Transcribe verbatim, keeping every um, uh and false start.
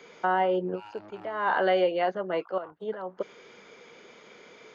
ใช่ นุก สุทธิดา อะไรอย่างเงี้ย สมัยก่อนที่เรา เปิด